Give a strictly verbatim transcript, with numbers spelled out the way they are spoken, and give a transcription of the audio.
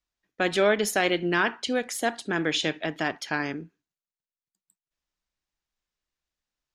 Bajor decided not to accept membership at that time.